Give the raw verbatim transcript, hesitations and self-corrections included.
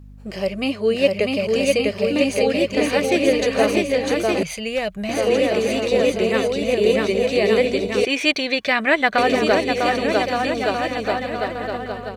घर में हुई एक डकैती से मैं पूरी तरह से हिल चुका हूँ, इसलिए अब मैं पूरी देरी किए बिना एक दिन के अंदर सीसीटीवी कैमरा लगा लूंगा लगा लूंगा लगा लूंगा।